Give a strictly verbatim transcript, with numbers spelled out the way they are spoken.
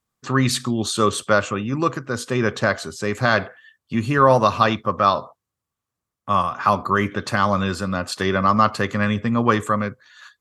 three schools so special? You look at the state of Texas. They've had, you hear all the hype about uh, how great the talent is in that state, and I'm not taking anything away from it.